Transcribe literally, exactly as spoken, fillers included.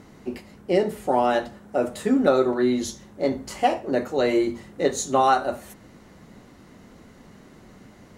in front of two notaries, and technically it's not a